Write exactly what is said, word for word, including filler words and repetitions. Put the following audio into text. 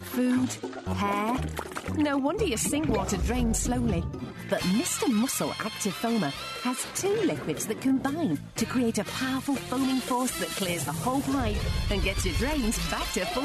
food, hair. No wonder your sink water drains slowly. But Mister Muscle Active Foamer has two liquids that combine to create a powerful foaming force that clears the whole pipe and gets your drains back to full